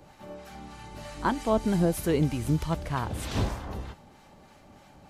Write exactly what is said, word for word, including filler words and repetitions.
Antworten hörst du in diesem Podcast.